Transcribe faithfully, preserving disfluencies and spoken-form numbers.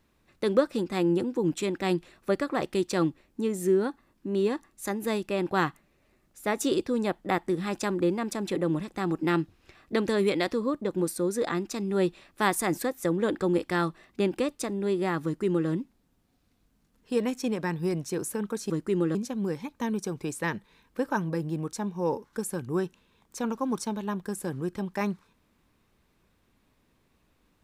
từng bước hình thành những vùng chuyên canh với các loại cây trồng như dứa, mía, sắn dây, cây ăn quả. Giá trị thu nhập đạt từ hai trăm đến năm trăm triệu đồng một hectare một năm. Đồng thời, huyện đã thu hút được một số dự án chăn nuôi và sản xuất giống lợn công nghệ cao, liên kết chăn nuôi gà với quy mô lớn. Hiện nay trên địa bàn huyện Triệu Sơn có với quy mô lớn chín trăm mười hectare nuôi trồng thủy sản với khoảng bảy nghìn một trăm hộ cơ sở nuôi, trong đó có một trăm ba mươi lăm cơ sở nuôi thâm canh,